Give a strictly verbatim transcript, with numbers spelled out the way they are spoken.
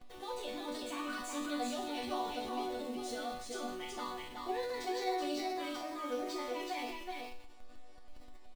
高铁呢是加码七天的优惠肉，优惠的五折就能买到。无论那城市、民生、民生、轮船、运费。